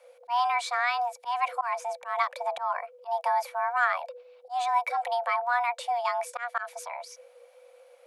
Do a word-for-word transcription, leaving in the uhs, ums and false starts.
Rain or shine, his favorite horse is brought up to the door, and he goes for a ride, usually accompanied by one or two young staff officers.